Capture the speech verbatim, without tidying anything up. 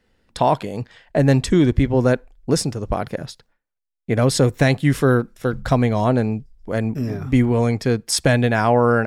talking, and then two, the people that listen to the podcast. You know, so thank you for for coming on and and yeah. be willing to spend an hour